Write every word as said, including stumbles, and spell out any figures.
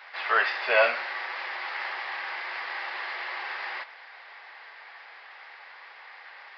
It's very thin.